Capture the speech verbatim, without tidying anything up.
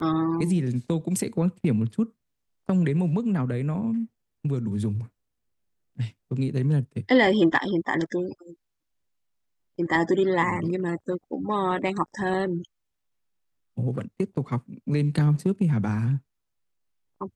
Ờ, Cái gì là tôi cũng sẽ có điểm một chút, xong đến một mức nào đấy nó vừa đủ dùng. Này, tôi nghĩ đấy mới là thế. ấy là hiện tại hiện tại là tôi hiện tại là tôi đi làm Ừ. nhưng mà tôi cũng ờ, đang học thêm. Ồ, vẫn tiếp tục học lên cao trước đi hả bà?